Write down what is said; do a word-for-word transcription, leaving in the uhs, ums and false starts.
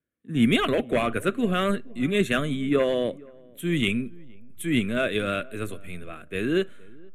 黎明也老怪，搿只歌好像有眼像伊要转型转型个一个一只作品，对伐？但是